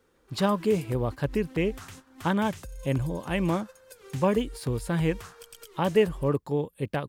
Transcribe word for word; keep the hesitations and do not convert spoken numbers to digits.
ᱡᱟᱣᱜᱮ ᱦᱮᱣᱟ ᱠᱷᱟᱹᱛᱤᱨᱛᱮ ᱟᱱᱟᱴ, ᱮᱱᱦᱚᱸ ᱟᱭᱢᱟ ᱵᱟᱹᱲᱤᱡ ᱥᱚ ᱥᱟᱸᱦᱮᱫ ᱟᱫᱮᱨ ᱦᱚᱲᱠᱚ ᱮᱴᱟᱜ